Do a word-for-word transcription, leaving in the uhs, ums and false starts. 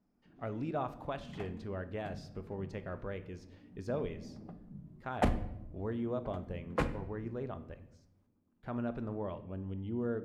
Our leadoff question to our guests before we take our break is, is always, Kyle, were you up on things or were you late on things? Coming up in the world, when, when you were